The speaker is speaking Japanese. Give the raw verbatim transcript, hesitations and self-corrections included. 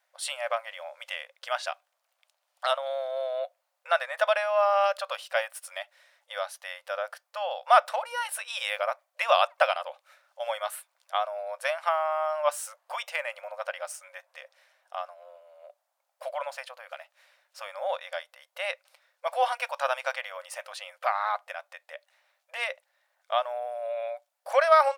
新エヴァンゲリオンを見てきました。あのー、なんでネタバレはちょっと控えつつね言わせていただくと、まあとりあえずいい映画ではあったかなと思います。あのー、前半はすっごい丁寧に物語が進んでって、あのー、心の成長というかね、そういうのを描いていて、まあ、後半結構畳みかけるように戦闘シーンバーってなってって、で、あのー、これは本